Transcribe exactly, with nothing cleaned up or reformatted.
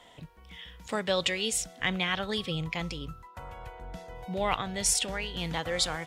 For Buildries, I'm Natalie Van Gundy. More on this story and others are